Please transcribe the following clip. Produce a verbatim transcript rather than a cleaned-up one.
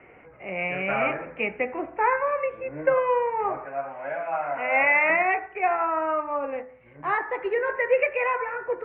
¿Eh? ¿Qué te costaba, mijito? Mm, va a quedar nueva. ¿Eh? ¿Qué óvole? Mm. Hasta que yo no te dije que era blanco.